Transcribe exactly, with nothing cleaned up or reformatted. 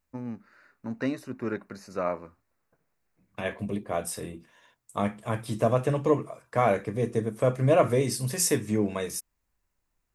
não, não tem a estrutura que precisava. É complicado isso aí. A- Aqui tava tendo problema. Cara, quer ver? Teve... Foi a primeira vez, não sei se você viu, mas